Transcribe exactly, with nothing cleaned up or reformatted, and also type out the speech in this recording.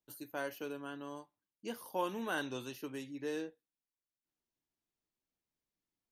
راستی فرشاد منو؟ یه خانوم اندازه‌شو بگیره؟